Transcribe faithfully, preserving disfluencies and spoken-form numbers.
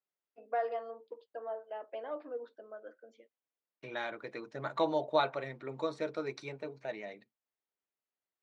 valgan un poquito más la pena o que me gusten más las canciones. Claro, que te guste más. ¿Como cuál? Por ejemplo, un concierto, ¿de quién te gustaría ir?